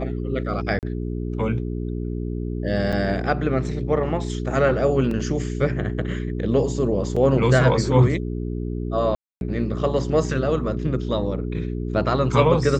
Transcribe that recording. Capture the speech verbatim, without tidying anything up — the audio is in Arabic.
اقول لك على حاجه. قول لي. أه قبل ما نسافر بره مصر، تعالى الاول نشوف الاقصر واسوان الأقصر ودهب بيقولوا وأسوان. ايه. اه، نخلص مصر الاول بعدين نطلع بره. فتعالى نظبط كده. خلاص.